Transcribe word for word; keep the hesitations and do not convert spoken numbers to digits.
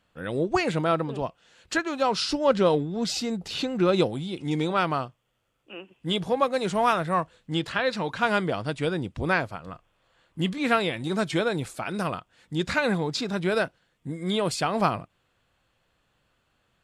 我为什么要这么做？嗯、这就叫说者无心，听者有意，你明白吗？嗯。你婆婆跟你说话的时候，你抬手看看表，她觉得你不耐烦了；你闭上眼睛，她觉得你烦她了；你叹口气，她觉得你你有想法了。